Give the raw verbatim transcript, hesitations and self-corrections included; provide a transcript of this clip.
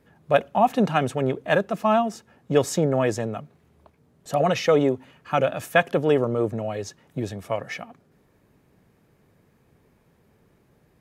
But oftentimes when you edit the files, you'll see noise in them. So I want to show you how to effectively remove noise using Photoshop.